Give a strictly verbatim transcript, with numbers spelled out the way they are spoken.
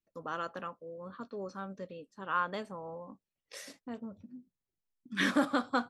또 말하더라고. 하도 사람들이 잘 안 해서. 아이고.